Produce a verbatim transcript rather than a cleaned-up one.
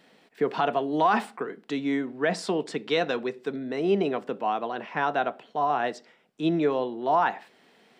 If you're part of a life group, do you wrestle together with the meaning of the Bible and how that applies in your life?